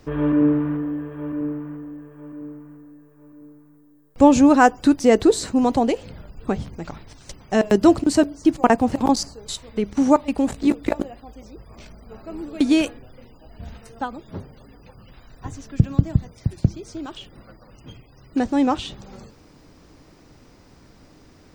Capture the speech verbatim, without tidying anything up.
Bonjour à toutes et à tous, vous m'entendez? Oui, d'accord. Euh, donc nous sommes ici pour la conférence sur les pouvoirs et conflits au cœur de la fantaisie. Donc, comme vous le voyez... Pardon? Ah, c'est ce que je demandais en fait. Si, si, il marche. Maintenant il marche.